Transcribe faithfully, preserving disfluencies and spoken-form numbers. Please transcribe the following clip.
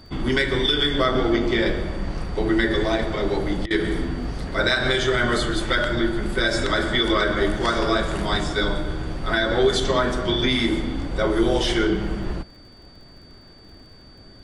We make a living by what we get, but we make a life by what we give. By that measure, I must respectfully confess that I feel that I've made quite a life for myself, and I have always tried to believe that we all should